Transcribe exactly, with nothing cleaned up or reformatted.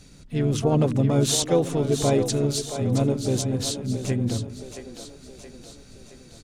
He was one of the most skillful debaters and men of business in the kingdom.